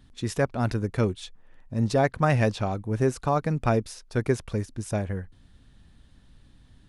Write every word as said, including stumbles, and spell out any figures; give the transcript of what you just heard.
She stepped onto the coach, and Jack my Hedgehog with his cock and pipes took his place beside her.